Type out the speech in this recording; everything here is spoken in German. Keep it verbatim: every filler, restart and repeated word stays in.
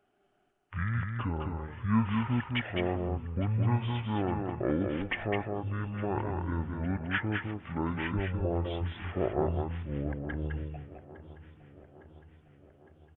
Vika, hierfür tragen Bundeswehr und Auftragnehmer in der Wirtschaft gleichermaßen Verantwortung.